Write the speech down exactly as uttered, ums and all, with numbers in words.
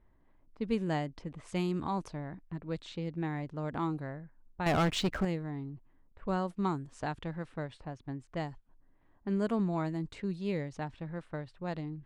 to be led to the same altar at which she had married Lord Ongar, by Archie Clavering, twelve months after her first husband's death, and little more than two years after her first wedding.